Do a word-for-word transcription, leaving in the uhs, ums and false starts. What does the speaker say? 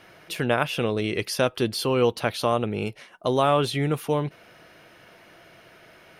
Internationally accepted soil taxonomy allows uniform